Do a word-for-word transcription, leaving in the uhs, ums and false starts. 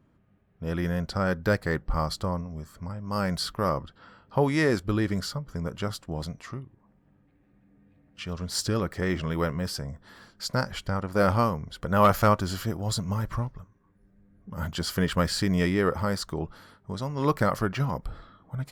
Nearly an entire decade passed on, with my mind scrubbed, whole years believing something that just wasn't true. Children still occasionally went missing, snatched out of their homes, but now I felt as if it wasn't my problem. I had just finished my senior year at high school and was on the lookout for a job when I